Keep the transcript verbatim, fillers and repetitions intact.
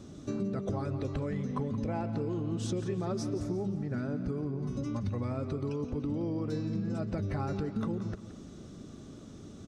Da quando t'ho incontrato sono rimasto fulminato, m'ha trovato dopo due ore attaccato e contato.